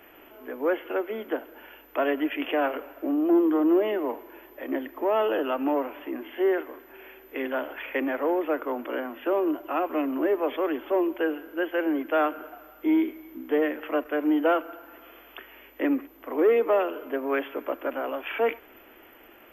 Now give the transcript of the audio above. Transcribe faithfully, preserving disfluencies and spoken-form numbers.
de vuestra vida para edificar un mundo nuevo en el cual el amor sincero y la generosa comprensión abran nuevos horizontes de serenidad y de fraternidad. En prueba de vuestro paternal afecto,